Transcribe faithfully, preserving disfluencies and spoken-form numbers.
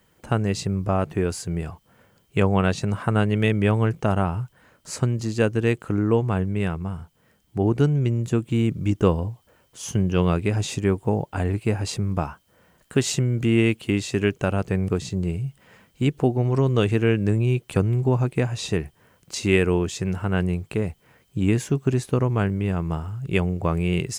다 내신 바 되었으며 영원하신 하나님의 명을 따라 선지자들의 글로 말미암아 모든 민족이 믿어 순종하게 하시려고 알게 하신 바 그 신비의 계시를 따라 된 것이니 이 복음으로 너희를 능히 견고하게 하실 지혜로우신 하나님께 예수 그리스도로 말미암아 영광이